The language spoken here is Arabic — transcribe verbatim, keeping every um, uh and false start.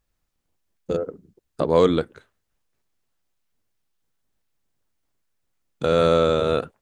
آه، طب هقول لك. آه